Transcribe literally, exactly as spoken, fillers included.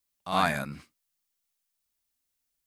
iron.